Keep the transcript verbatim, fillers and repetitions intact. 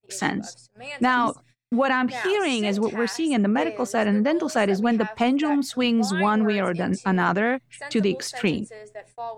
sense. Now, what I'm hearing is what we're seeing in the medical side and the dental side is when the pendulum swings one way or the, another to the extreme.